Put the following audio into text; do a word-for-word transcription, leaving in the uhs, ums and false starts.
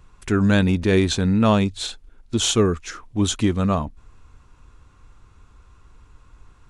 After many days and nights, the search was given up.